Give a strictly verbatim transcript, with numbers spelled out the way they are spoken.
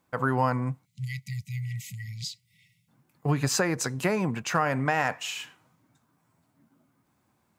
everyone get their thing on freeze. We could say it's a game to try and match